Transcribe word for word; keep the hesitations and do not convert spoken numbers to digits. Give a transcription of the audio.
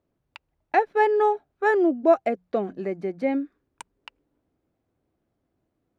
Eƒe no ƒe nugbɔ etɔ̃ le dzedzem.